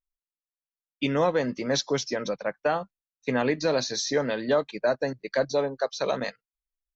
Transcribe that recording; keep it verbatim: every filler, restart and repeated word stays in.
I no havent-hi més qüestions a tractar, finalitza la sessió en el lloc i data indicats a l'encapçalament.